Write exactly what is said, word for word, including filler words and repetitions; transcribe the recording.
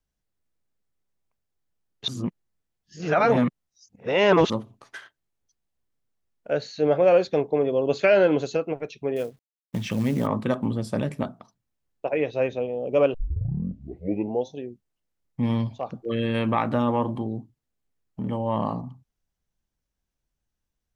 عملهم ايه مش بالظبط. بس محمود عبد العزيز كان كوميدي برضه، بس فعلا المسلسلات ما كانتش كوميديا قوي. كانش كوميديا، قلت لك مسلسلات لا. صحيح صحيح صحيح جبل محمود المصري. مم. صح. وبعدها برضو اللي هو